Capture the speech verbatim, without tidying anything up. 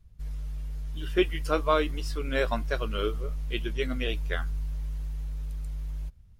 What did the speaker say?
Il fait du travail missionnaire en Terre-Neuve et devient américain.